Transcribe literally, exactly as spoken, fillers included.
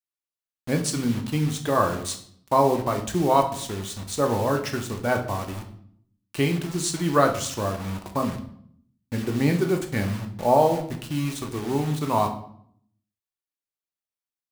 Ensign and the King's Guards, followed by two officers and several archers of that body, came to the city registrar named Clement, and demanded of him all the keys of the rooms and offices